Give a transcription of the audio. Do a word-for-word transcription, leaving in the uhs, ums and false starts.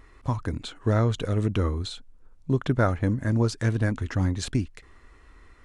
Hawkins, roused out of a doze, looked about him and was evidently trying to speak.